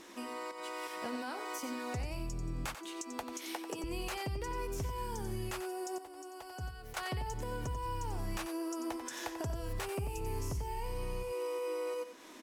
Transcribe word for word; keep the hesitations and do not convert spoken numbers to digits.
a mountain range. In the end I tell you, find out the value of being the same.